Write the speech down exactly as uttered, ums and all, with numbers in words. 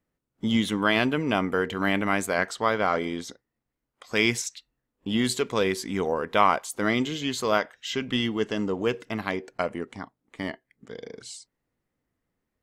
use random number to randomize the X Y values placed used to place your dots. The ranges you select should be within the width and height of your canvas.